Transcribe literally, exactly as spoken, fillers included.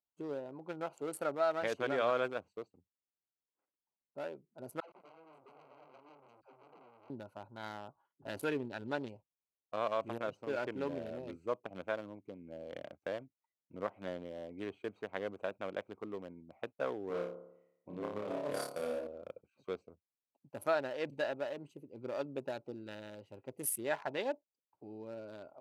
أوكي، ممكن نروح سويسرا بقى هي مشي إيطاليا آه، بقى. لازقة في سويسرا. طيب أنا سمعت فإحنا آآ sorry من ألمانيا. آه، آه، فإحنا أصلًا بيشتروا ممكن أكلهم من هناك. بالضبط، إحنا فعلًا ممكن فاهم، نروح ن نجيب الشيبسي والحاجات بتاعتنا والأكل كلّه من حتّة و ونروح خلاص. في سويسرا. اتفقنا، ابدأ بقى امشي في الإجراءات بتاعة ال شركات السياحة ديّة و